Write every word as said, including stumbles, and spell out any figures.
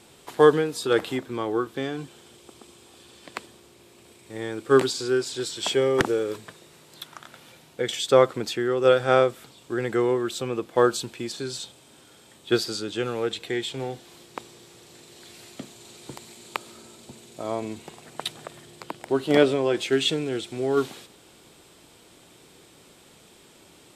compartments that I keep in my work van. And the purpose of this is just to show the extra stock material that I have. We're going to go over some of the parts and pieces just as a general educational. Um, working as an electrician, there's more